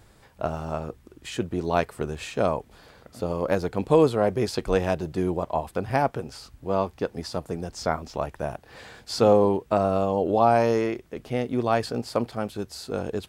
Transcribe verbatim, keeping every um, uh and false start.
uh, should be like for this show. So as a composer, I basically had to do what often happens. Well, get me something that sounds like that. So uh, why can't you license? Sometimes it's, uh, it's